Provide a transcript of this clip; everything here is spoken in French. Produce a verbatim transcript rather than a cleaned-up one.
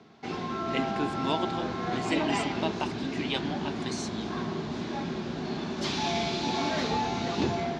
Elles peuvent mordre, mais elles ne sont pas particulièrement agressives.